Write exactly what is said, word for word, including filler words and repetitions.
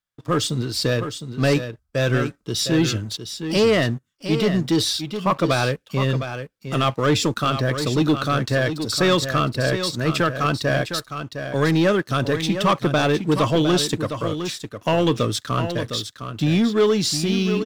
person that said, person that make said, better make decisions. Better decisions. And you didn't just you didn't talk, just about, it talk about it in an operational context, a legal context, a sales context, an H R context, or any other context. You talked about it with a holistic approach. All of those contexts. Do you really see